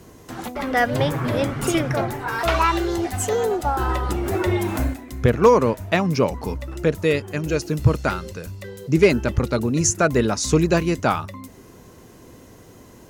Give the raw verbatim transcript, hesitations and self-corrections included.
Dammi il cinque. Dammi il cinque. Per loro è un gioco, per te è un gesto importante. Diventa protagonista della solidarietà.